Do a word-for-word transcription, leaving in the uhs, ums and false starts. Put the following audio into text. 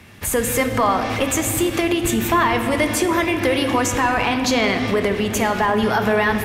So simple. It's a C thirty T five with a two hundred thirty horsepower engine with a retail value of around